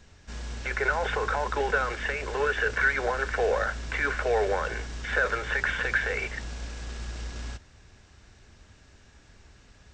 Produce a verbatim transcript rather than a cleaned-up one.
You can also call Cooldown Saint Louis at three one four, two four one, seven six six eight.